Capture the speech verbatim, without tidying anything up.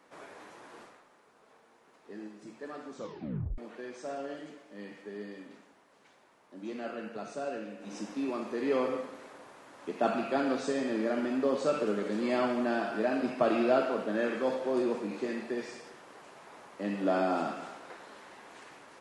El sistema acusatorio, como ustedes saben, este, viene a reemplazar el inquisitivo anterior, que está aplicándose en el Gran Mendoza, pero que tenía una gran disparidad por tener dos códigos vigentes en la